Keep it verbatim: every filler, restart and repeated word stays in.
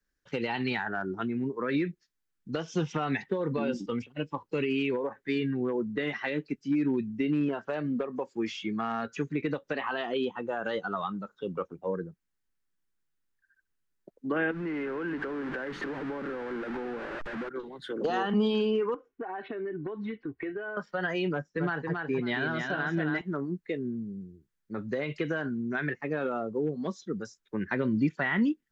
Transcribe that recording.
داخل يعني على الهانيمون قريب. بس فمحتار بقى يا اسطى، مش عارف اختار ايه واروح فين، وقدامي حاجات كتير والدنيا فاهم ضاربه في وشي. ما تشوف لي كده، اقترح عليا اي حاجه رايقه لو عندك خبره في الحوار ده. والله يا ابني قول لي، طب انت عايز تروح بره ولا جوه؟ بره مصر ولا جوه؟ يعني بص، عشان البادجت وكده فانا ايه مقسمها على حاجتين. يعني انا مثلا عامل ان احنا ممكن مبدئيا كده نعمل حاجه جوه مصر بس تكون حاجه نظيفه يعني.